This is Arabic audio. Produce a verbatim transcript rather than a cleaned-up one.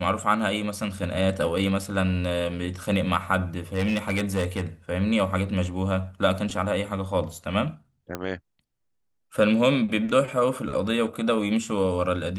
معروف عنها اي مثلا خناقات او اي مثلا آه، بيتخانق مع حد، فاهمني، حاجات زي كده فاهمني، او حاجات مشبوهة، لا كانش عليها اي حاجة خالص. تمام. تمام. فالمهم بيبدأوا يحققوا في القضية وكده، ويمشوا ورا